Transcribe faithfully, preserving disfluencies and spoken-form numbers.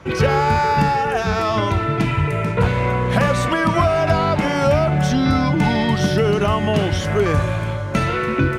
Child, ask me what I'll be up to. Said I'm gonna spend